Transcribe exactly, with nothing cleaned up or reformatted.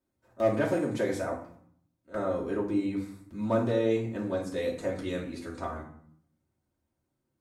Um, definitely come check us out. Uh, it'll be Monday and Wednesday at ten p.m. Eastern Time.